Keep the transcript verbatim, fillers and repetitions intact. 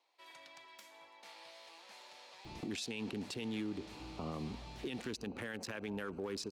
You're seeing continued um, interest in parents having their voices